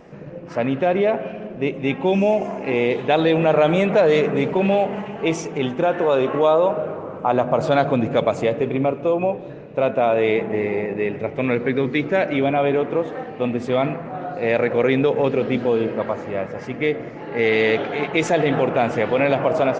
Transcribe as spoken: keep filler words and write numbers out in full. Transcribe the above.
sanitaria de, de cómo eh, darle una herramienta de, de cómo es el trato adecuado a las personas con discapacidad. Este primer tomo trata de, de, del trastorno del espectro autista y van a haber otros donde se van eh, recorriendo otro tipo de discapacidades. Así que eh, esa es la importancia, poner a las personas